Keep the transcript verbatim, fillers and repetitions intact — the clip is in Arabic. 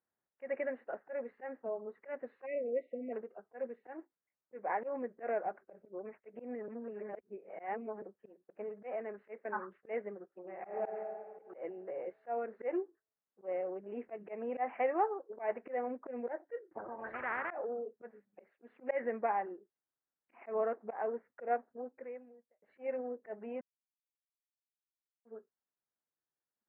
كده كده مش هتأثري بالشمس، هو مشكلة الشعر والوش هما اللي بيتأثروا بالشمس، بيبقى عليهم الضرر أكتر، بيبقوا محتاجين إنهم يعملوا روتين. لكن الباقي أنا مش شايفة إن مش لازم روتين، هو ال- ال- الشاور جل و- والليفة الجميلة الحلوة، وبعد كده ممكن مرطب ومن غير عرق ومتسبقش، مش لازم بقى الحوارات بقى وسكراب وكريم وتقشير وتبييض.